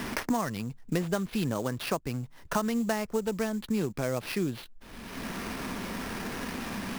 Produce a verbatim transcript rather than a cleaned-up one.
Morning, Miss Damfino went shopping, coming back with a brand new pair of shoes.